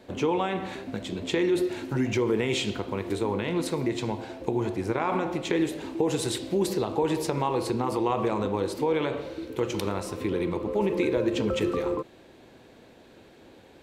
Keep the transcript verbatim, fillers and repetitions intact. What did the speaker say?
Jawline, znači na čeljust, rejuvenation, kako neki zovu na engleskom, gdje ćemo pokušati izravnati čeljust. Ovo što se spustila kožica, malo se nazolabijalne boje stvorile, to ćemo danas sa filerima popuniti i radit ćemo četiri A.